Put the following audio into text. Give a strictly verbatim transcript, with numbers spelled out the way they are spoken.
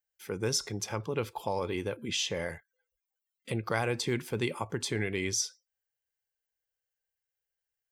for this contemplative quality that we share, and gratitude for the opportunities